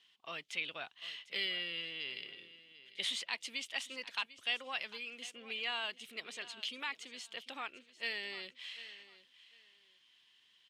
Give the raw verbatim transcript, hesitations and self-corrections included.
og et talerør. Øh, jeg synes, aktivist er sådan et ret bredt ord. Jeg vil egentlig sådan mere definere mig selv som klimaaktivist efterhånden. Øh,